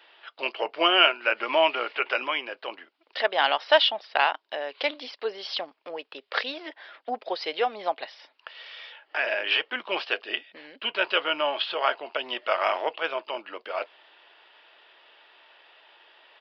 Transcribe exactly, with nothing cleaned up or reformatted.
Contrepoint de la demande totalement inattendue. Très bien, alors sachant ça, euh, quelles dispositions ont été prises ou procédures mises en place ? euh, J'ai pu le constater. Mmh. Tout intervenant sera accompagné par un représentant de l'opérateur.